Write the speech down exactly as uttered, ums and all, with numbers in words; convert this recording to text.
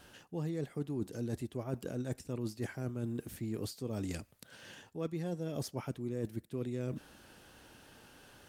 وهي الحدود التي تعد الأكثر ازدحاما في أستراليا. وبهذا أصبحت ولاية فيكتوريا